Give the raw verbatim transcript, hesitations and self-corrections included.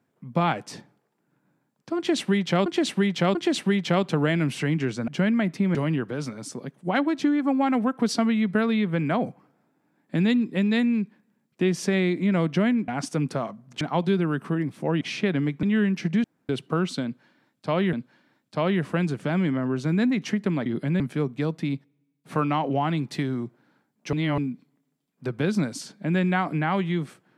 But don't just reach out, just reach out, just reach out to random strangers and join my team and join your business. Like, why would you even want to work with somebody you barely even know? And then, and then they say, you know, join, ask them to, I'll do the recruiting for you. Shit. And make, then you're introduced to this person to all your, to all your friends and family members. And then they treat them like you and then feel guilty for not wanting to join the business. And then now, now you've